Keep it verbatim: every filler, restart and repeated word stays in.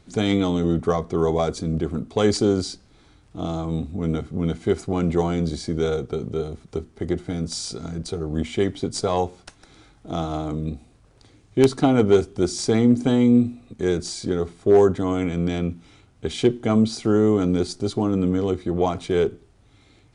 thing, only we've dropped the robots in different places. Um, when, the, when the fifth one joins, you see the, the, the, the picket fence, uh, it sort of reshapes itself. Um, here's kind of the, the same thing. It's, you know, four join, and then the ship comes through, and this, this one in the middle, if you watch it,